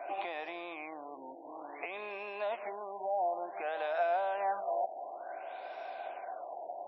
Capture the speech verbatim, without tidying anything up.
كريم إن في ذلك لآية